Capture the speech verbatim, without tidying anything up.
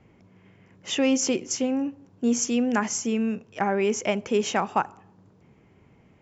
Shui Tit Sing Nissim Nassim Adis and Tay Seow Huah